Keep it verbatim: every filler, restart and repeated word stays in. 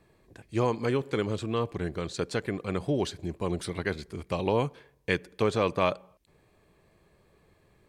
Joo, mä juttelin vähän sun naapurin kanssa, että säkin aina huusit niin paljon, kun sä rakensit tätä taloa, että toisaalta